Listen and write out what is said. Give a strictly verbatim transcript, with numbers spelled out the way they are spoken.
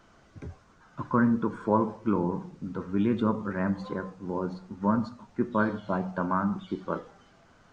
According to folklore, the village of Ramchep was once occupied by Tamang people.